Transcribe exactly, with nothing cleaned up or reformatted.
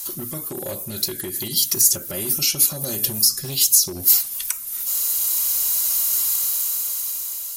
Das übergeordnete Gericht ist der Bayerische Verwaltungsgerichtshof.